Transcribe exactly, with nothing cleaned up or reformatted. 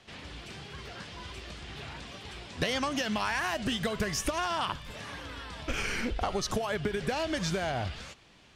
Damn, I'm getting my ad beat. Gotenks, stop! That was quite a bit of damage there.